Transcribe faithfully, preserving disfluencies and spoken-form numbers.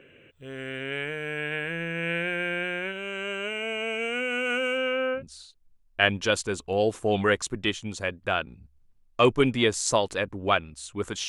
And just as all former expeditions had done, opened the assault at once with a